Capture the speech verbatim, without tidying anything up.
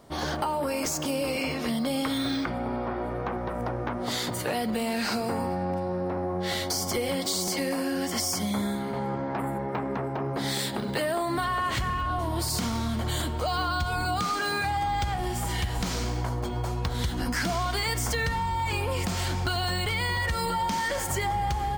Always giving in, threadbare hope stitched to the sin. Build my house on borrowed wrath. I called it strength, but it was death.